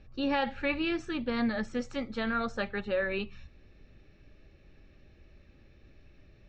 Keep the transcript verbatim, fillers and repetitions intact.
He had previously been Assistant General Secretary